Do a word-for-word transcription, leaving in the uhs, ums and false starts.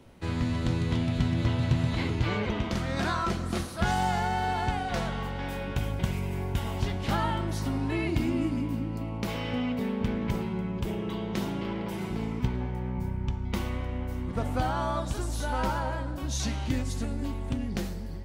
A thousand smiles she gives to me.